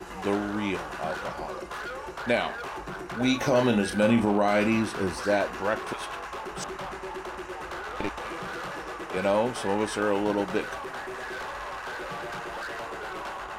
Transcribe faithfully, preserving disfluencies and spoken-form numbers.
the real alcoholic. Now, we come in as many varieties as that breakfast. You know, some of us are a little bit